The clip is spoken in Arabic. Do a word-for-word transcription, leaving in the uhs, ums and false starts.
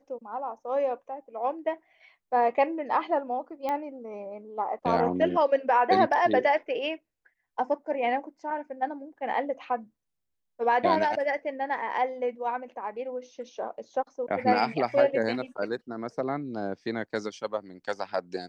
ومعاه العصاية بتاعة العمدة، فكان من أحلى المواقف يعني اللي اللي اتعرضت يعني لها، ومن بعدها انت بقى بدأت إيه أفكر. يعني أنا ما كنتش أعرف إن أنا ممكن أقلد حد، فبعدها يعني بقى بدأت إن أنا أقلد وأعمل تعابير وش الش- الشخص وكده. احنا يعني احلى أخويا اللي حاجة هنا في اداني عيلتنا مثلا فينا كذا شبه من كذا حد، يعني